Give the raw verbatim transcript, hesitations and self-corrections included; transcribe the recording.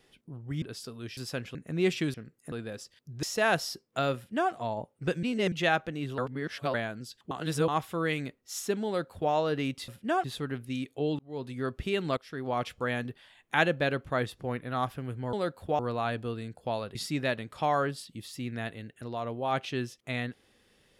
read a solution essentially. And the issue is really this: the success of not all, but many Japanese brands is offering similar quality to not sort of the old world European luxury watch brand at a better price point and often with more similar quality, reliability and quality. You see that in cars, you've seen that in, in a lot of watches, and